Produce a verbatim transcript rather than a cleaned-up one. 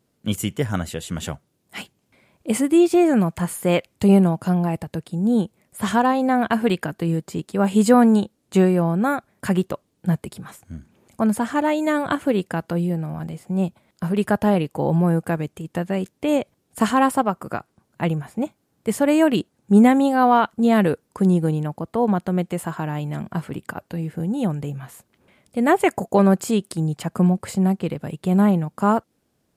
について話をしましょう。はい。エスディージーズ の達成というのを考えたときに、サハラ以南アフリカという地域は非常に重要な鍵となってきます。うん、このサハラ以南アフリカというのはですね、アフリカ大陸を思い浮かべていただいて、サハラ砂漠がありますね。で、それより南側にある国々のことをまとめてサハラ以南アフリカというふうに呼んでいます。で、なぜここの地域に着目しなければいけないのか